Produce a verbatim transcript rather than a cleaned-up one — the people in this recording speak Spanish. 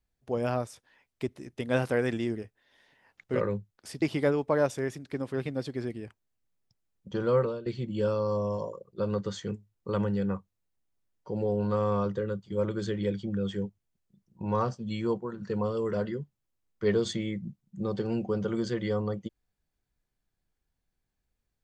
puedas, que te- tengas las tardes libres. Pero Claro. si te dijera algo para hacer sin que no fuera el gimnasio, ¿qué sería? Yo la verdad elegiría la natación a la mañana como una alternativa a lo que sería el gimnasio. Más digo por el tema de horario, pero si no tengo en cuenta lo que sería una actividad